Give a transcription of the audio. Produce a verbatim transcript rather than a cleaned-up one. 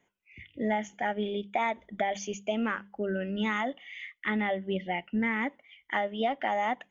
L'estabilitat del sistema colonial en el virregnat havia quedat